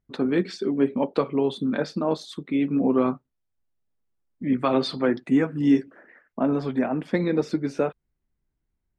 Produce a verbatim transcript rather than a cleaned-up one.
unterwegs, irgendwelchen Obdachlosen Essen auszugeben oder wie war das so bei dir? Wie waren das so die Anfänge, dass du gesagt